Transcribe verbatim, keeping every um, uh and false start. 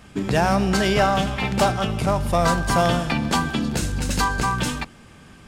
Down the yard, but I can't find time